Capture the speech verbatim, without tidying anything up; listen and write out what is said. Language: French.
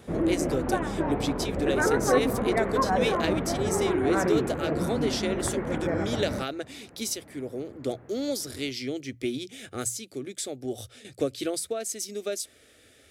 S D O T. L'objectif de la S N C F est de continuer à utiliser le S D O T à grande échelle sur plus de mille rames qui circuleront dans onze régions du pays ainsi qu'au Luxembourg. Quoi qu'il en soit, ces innovations